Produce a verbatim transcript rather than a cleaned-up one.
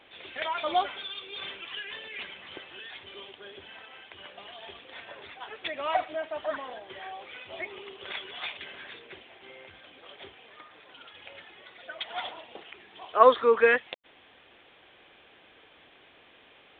Hello? Big eyes mess up the mall. Old school, good.